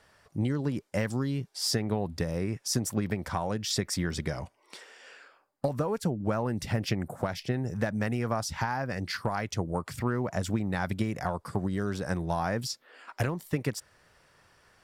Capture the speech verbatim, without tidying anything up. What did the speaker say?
nearly every single day since leaving college six years ago. Although it's a well-intentioned question that many of us have and try to work through as we navigate our careers and lives, I don't think it's